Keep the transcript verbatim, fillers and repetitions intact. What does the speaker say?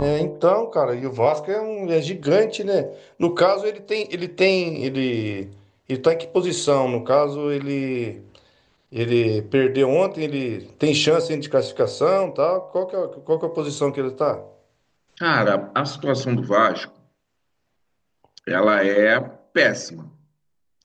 É, então, cara, e o Vasco é, um, é gigante, né? No caso, ele tem, ele tem, ele, ele tá em que posição? No caso, ele, ele perdeu ontem, ele tem chance de classificação, tal. Qual que é, qual que é a posição que ele tá? Cara, a situação do Vasco, ela é péssima.